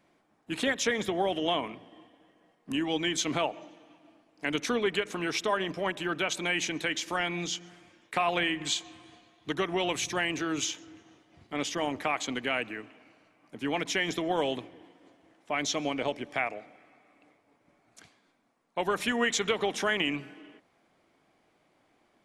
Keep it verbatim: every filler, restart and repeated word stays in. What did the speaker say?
You can't change the world alone. You will need some help. And to truly get from your starting point to your destination takes friends, colleagues, the goodwill of strangers, and a strong coxswain to guide you. If you want to change the world, find someone to help you paddle. Over a few weeks of difficult training,